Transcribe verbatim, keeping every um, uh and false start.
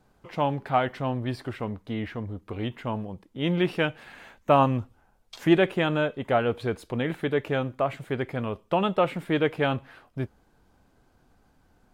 Schaum, Kaltschaum, Viskoschaum, Gelschaum, Hybridschaum und ähnliche. Dann Federkerne, egal ob es jetzt Bonell-Federkern, Taschenfederkern oder Tonnentaschenfederkern. Und